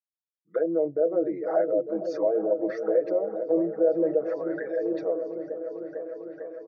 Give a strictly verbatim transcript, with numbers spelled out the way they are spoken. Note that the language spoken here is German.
Ben und Beverly heiraten zwei Wochen später und werden in der Folge älter.